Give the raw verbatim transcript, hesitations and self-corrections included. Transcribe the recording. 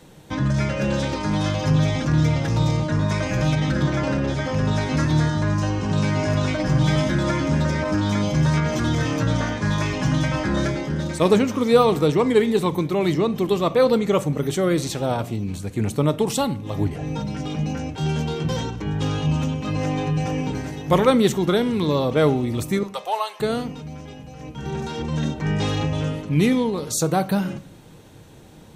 Salutacions cordials de Joan Miravilles al control i Joan Tortosa a peu de micròfon, perquè això és i serà fins d'aquí una estona torçant l'agulla. Parlarem i escoltarem la veu i l'estil de Paul Anka, Neil Sedaka,